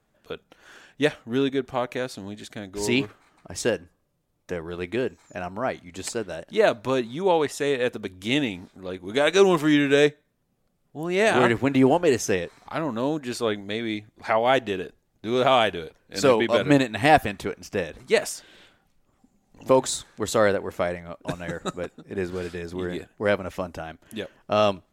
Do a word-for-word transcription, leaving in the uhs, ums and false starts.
But, yeah, really good podcast, and we just kind of go See, over. I said they're really good, and I'm right. You just said that. Yeah, but you always say it at the beginning, like, we got a good one for you today. Well, yeah. Where, when do you want me to say it? I don't know, just like maybe how I did it. Do it how I do it. And so a minute and a half into it instead. Yes. Folks, we're sorry that we're fighting on air, but it is what it is. We're yeah. we're having a fun time. Yep. Um,